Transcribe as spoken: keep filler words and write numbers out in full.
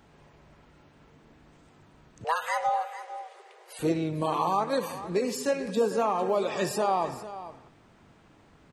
في المعارف ليس الجزاء والحساب،